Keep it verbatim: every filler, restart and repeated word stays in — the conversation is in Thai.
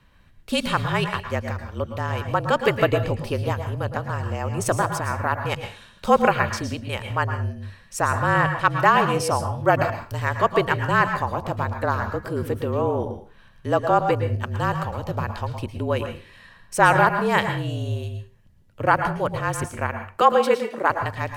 ที่ทำให้อาชญากรรมลดได้มันก็เป็นประเด็นถกเถียงอย่างนี้มาตั้งนานแล้วนี่สำหรับสหรัฐเนี่ยโทษประหารชีวิตเนี่ยมันสามารถทำได้ในสองระดับนะคะก็เป็นอำนาจของรัฐบาลกลางก็คือ Federal แล้วก็เป็นอำนาจของรัฐบาลท้องถิ่นด้วยสหรัฐเนี่ยมีรัฐทั้งหมดห้าสิบรัฐก็ไม่ใช่ทุกรัฐนะคะ